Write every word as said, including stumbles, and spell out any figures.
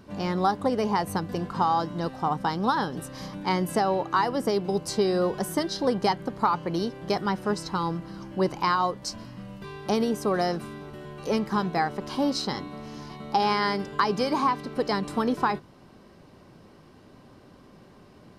And luckily they had something called no qualifying loans. And so I was able to essentially get the property, get my first home without any sort of income verification. And I did have to put down twenty-five